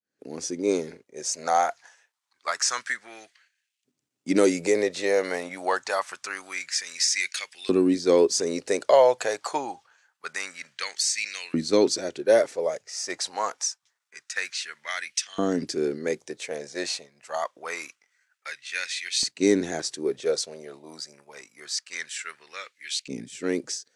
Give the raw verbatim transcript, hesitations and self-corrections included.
once again, it's not like some people, you know, you get in the gym and you worked out for three weeks and you see a couple little results and you think, oh, okay, cool. But then you don't see no results after that for like six months. It takes your body time to make the transition, drop weight, adjust. Your skin has to adjust when you're losing weight. Your skin shrivel up, your skin shrinks.